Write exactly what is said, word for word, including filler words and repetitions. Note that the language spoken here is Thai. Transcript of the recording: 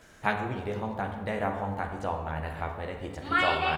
ทางคุณผู้หญิงได้ห้องตามได้รับห้องตามที่จองมานะครับไม่ได้ผิดจากที่จองมา